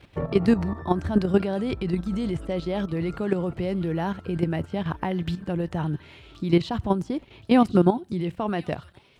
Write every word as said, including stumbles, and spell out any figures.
est debout, en train de regarder et de guider les stagiaires de l'école européenne de l'art et des matières à Albi, dans le Tarn. Il est charpentier et en ce moment, il est formateur.